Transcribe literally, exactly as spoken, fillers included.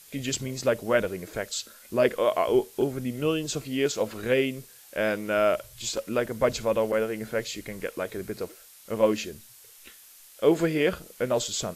it just means like weathering effects, like uh, over the millions of years of rain and uh, just like a bunch of other weathering effects, you can get like a bit of erosion over here, and also sun.